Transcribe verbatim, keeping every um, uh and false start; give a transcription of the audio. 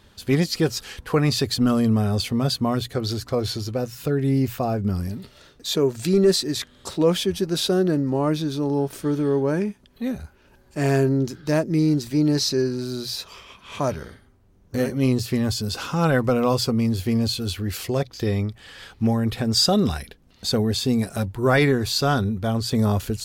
Phoenix gets twenty-six million miles from us. Mars comes as close as about thirty-five million. So Venus is closer to the sun and Mars is a little further away? Yeah. And that means Venus is hotter. Right? It means Venus is hotter, but it also means Venus is reflecting more intense sunlight. So we're seeing a brighter sun bouncing off its